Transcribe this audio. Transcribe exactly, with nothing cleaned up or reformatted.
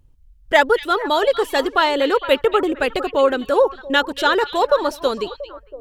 ప్రభుత్వం మౌలిక సదుపాయాలలో పెట్టుబడులు పెట్టకపోవడంతో నాకు చాలా కోపం వస్తోంది.